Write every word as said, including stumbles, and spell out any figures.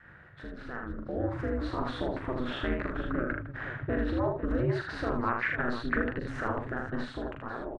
Since then, all things are sought for the sake of the good. It is not the risk so much as good itself that is sought by all.